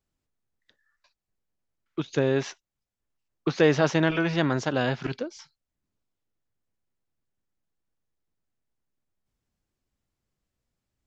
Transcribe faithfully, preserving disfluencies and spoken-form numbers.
¿Ustedes, ustedes hacen algo que se llama ensalada de frutas?